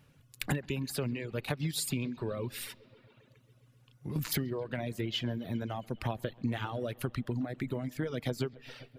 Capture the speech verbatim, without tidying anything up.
and it being so new, like, have you seen growth through your organization and, and the not-for-profit now, like, for people who might be going through it? Like, has there